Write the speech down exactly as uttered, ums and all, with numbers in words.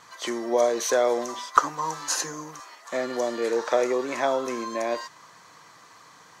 Two wise owls come home soon, and one little coyote howling at